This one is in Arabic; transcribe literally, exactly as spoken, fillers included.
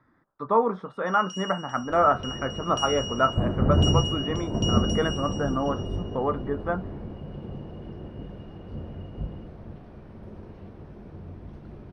تطور الشخصيه، نعم سنيب احنا حبيناه عشان احنا اكتشفنا الحقيقه كلها في الاخر، بس برضه جيمي انا بتكلم في نقطه ان هو شخصيته اتطورت جدا.